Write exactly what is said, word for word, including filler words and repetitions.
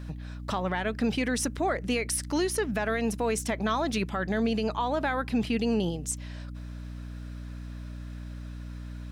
Colorado Computer Support, the exclusive Veterans Voice technology partner meeting all of our computing needs.